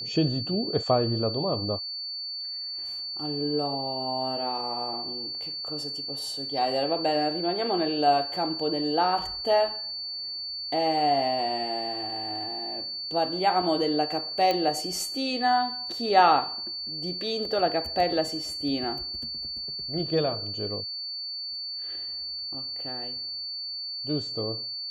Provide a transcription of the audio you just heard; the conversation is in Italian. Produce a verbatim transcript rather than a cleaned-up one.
Scegli tu e fai la domanda. Allora, mm, che cosa ti posso chiedere? Va bene, rimaniamo nel campo dell'arte e parliamo della Cappella Sistina. Chi ha dipinto la Cappella Sistina? Michelangelo, Ok. giusto?